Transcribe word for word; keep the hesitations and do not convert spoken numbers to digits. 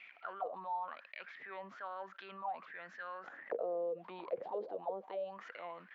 a lot more like experiences gain more experiences um be exposed to more things and